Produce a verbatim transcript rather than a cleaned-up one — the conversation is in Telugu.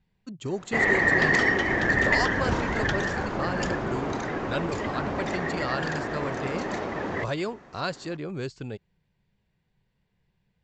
జోక్ చేసుకోవచ్చు గానీ, స్టాక్ మార్కెట్‌లో పరిస్థితి బాలేనప్పుడు నన్ను ఆట పట్టించి ఆనందిస్తావంటే భయం, ఆశ్చర్యం వేస్తున్నాయి.